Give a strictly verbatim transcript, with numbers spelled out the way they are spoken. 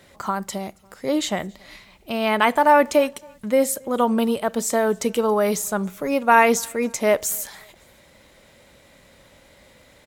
content creation. And I thought I would take this little mini episode to give away some free advice, free tips,